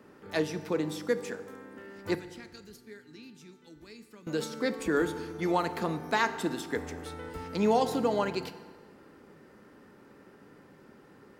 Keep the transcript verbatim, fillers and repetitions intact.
as you put in Scripture. If a check of the Spirit leads you away from the Scriptures, you want to come back to the Scriptures. And you also don't want to get